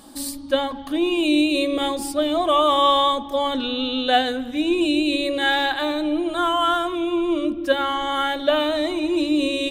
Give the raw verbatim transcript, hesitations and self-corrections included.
مستقيم صراط الذين